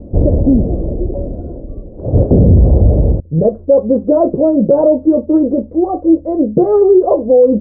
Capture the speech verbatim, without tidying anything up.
Next up, this guy playing Battlefield three gets lucky and barely avoids